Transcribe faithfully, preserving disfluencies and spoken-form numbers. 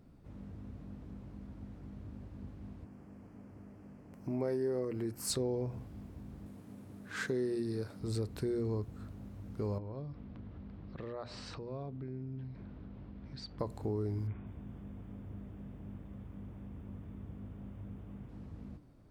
Мое лицо, шея, затылок, голова расслаблены и спокойны.